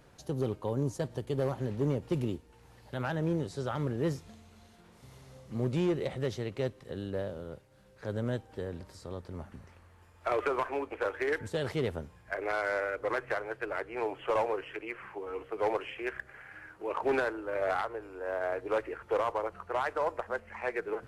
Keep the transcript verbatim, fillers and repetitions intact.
تفضل القوانين ثابته كده واحنا الدنيا بتجري. احنا معانا مين؟ الاستاذ عمرو رزق مدير احدى شركات خدمات الاتصالات المحمول. استاذ محمود مساء الخير. مساء الخير يا فندم. انا بمسي على الناس اللي قاعدين ومستشار عمر الشريف والاستاذ عمر الشيخ واخونا اللي عامل دلوقتي اختراع براءة اختراع. عايز اوضح بس حاجه دلوقتي